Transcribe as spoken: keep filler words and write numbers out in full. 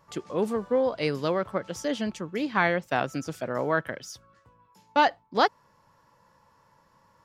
to overrule a lower court decision to rehire thousands of federal workers. But let's